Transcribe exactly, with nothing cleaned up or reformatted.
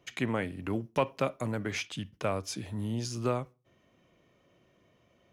Ptáčky mají doupata a nebeští ptáci hnízda.